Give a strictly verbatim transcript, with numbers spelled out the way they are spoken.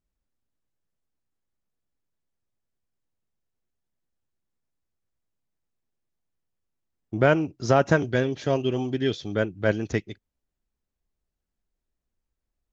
Ben zaten benim şu an durumumu biliyorsun. Ben Berlin Teknik